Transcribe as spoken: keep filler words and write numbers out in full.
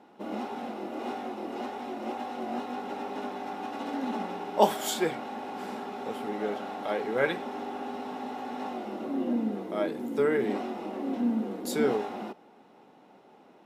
Oh shit. That's pretty good. Alright, you ready? Alright, three, two.